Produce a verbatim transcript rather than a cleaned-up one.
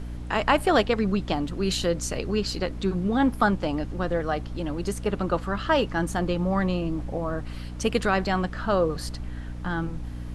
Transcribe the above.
I, I feel like every weekend we should say, we should do one fun thing, whether like, you know, we just get up and go for a hike on Sunday morning or take a drive down the coast. Um,